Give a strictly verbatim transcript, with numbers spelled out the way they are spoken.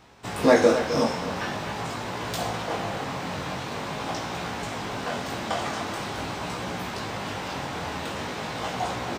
Like that. Oh.